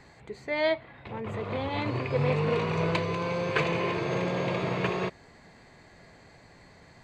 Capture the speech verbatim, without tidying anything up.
to say once again, क्योंकि मैं इसमें